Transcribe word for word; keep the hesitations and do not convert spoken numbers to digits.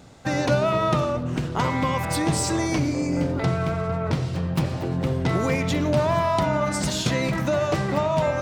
I'm off to sleep, waging wars to shake the